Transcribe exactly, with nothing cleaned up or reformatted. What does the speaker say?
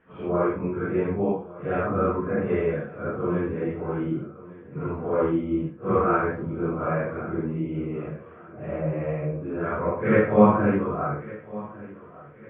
vuoi comunque tempo e la cosa brutta è che se solo leggeri poi non puoi tornare subito in palestra, quindi eh, bisogna proprio avere forza di votare.